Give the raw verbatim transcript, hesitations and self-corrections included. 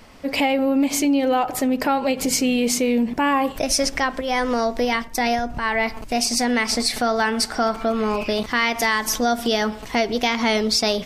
OK, we're missing you lots and we can't wait to see you soon. Bye. This is Gabrielle Mulby at Dale Barrack. This is a message for Lance Corporal Mulby. Hi Dad, love you. Hope you get home safe.